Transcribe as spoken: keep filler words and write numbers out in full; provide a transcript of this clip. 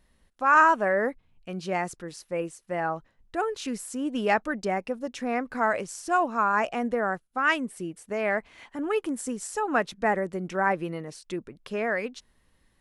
Father, and Jasper's face fell, don't you see the upper deck of the tram car is so high and there are fine seats there, and we can see so much better than driving in a stupid carriage.